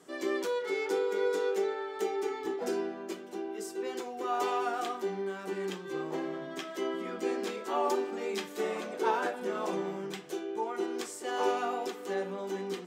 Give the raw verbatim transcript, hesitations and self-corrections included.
It's been a while and I've been alone. You've been the only thing I've known. Born in the South, at home in